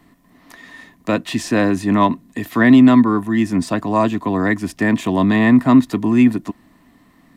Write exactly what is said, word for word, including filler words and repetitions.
But she says, you know, if for any number of reasons, psychological or existential, a man comes to believe that the